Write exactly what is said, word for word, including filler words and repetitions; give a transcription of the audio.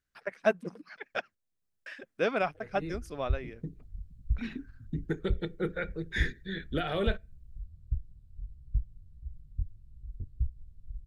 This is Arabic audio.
محتاج حد. دايما احتاج حد اكيد. ينصب عليا. لا هقول لك